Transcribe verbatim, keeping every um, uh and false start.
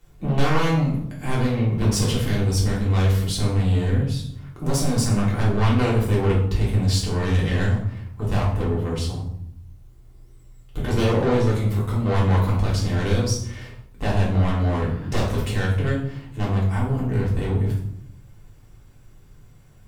Knowing, having been such a fan of This American Life for so many years, listening to this, I'm like, I wonder if they would have taken the story to air without the reversal. Because they were always looking for more and more complex narratives that had more and more depth of character. And I'm like, I wonder if they would have